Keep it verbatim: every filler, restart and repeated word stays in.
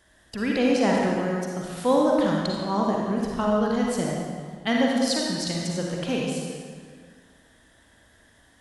Three days afterwards, a full account of all that Ruth Powlett had said, and of the circumstances of the case,